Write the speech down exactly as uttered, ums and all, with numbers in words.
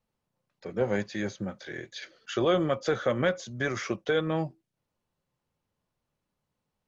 То давайте ее смотреть. Шелой мацэ хамец биршутену